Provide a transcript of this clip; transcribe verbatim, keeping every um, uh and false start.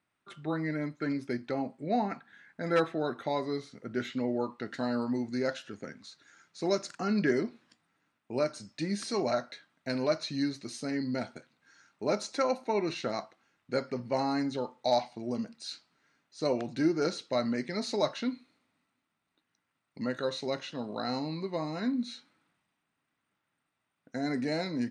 It's bringing in things they don't want, and therefore it causes additional work to try and remove the extra things. So let's undo, let's deselect, and let's use the same method. Let's tell Photoshop that the vines are off limits. So we'll do this by making a selection. We'll make our selection around the vines. And again, you